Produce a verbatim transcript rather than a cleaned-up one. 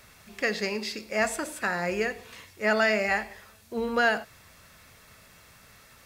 Fica, gente, essa saia, ela é uma